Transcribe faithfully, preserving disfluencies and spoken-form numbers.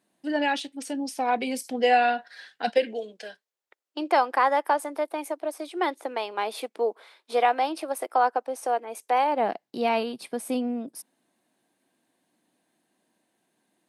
Ele acha que você não sabe responder a a pergunta. Então, cada call center tem seu procedimento também, mas, tipo, geralmente você coloca a pessoa na espera e aí, tipo assim,